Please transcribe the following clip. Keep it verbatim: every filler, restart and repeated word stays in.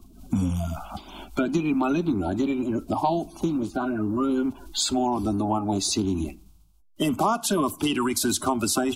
Yeah. But I did it in my living room. I did it in, the whole thing was done in a room smaller than the one we're sitting in. In part two of Peter Rix's conversation